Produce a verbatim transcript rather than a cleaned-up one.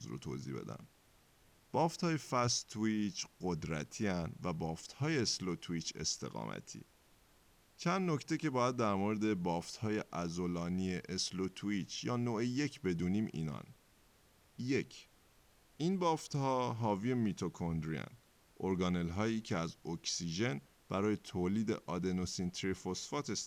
رو توضیح بدم. بافت‌های فست تویچ قدرتی هن و بافت‌های اسلو تویچ استقامتی. چند نکته که باید در مورد بافت‌های عضلانی اسلو تویچ یا نوع یک بدونیم اینان. یک، این بافت‌ها حاوی میتوکندریان، ارگانل هایی که از اکسیژن برای تولید آدنوسین تریفسفات